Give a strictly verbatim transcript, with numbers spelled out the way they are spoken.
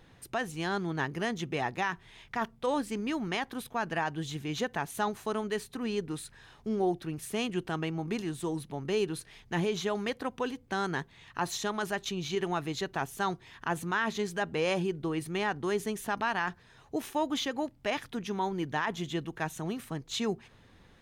Vespasiano, na Grande B H, quatorze mil metros quadrados de vegetação foram destruídos. Um outro incêndio também mobilizou os bombeiros na região metropolitana. As chamas atingiram a vegetação às margens da B R duzentos e sessenta e dois em Sabará. O fogo chegou perto de uma unidade de educação infantil